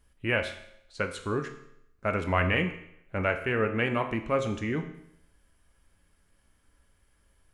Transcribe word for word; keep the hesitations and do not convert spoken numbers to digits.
"Yes," said Scrooge. "That is my name, and I fear it may not be pleasant to you."